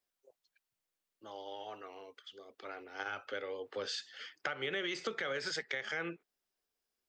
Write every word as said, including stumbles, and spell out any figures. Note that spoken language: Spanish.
No, no, pues no, para nada, pero pues también he visto que a veces se quejan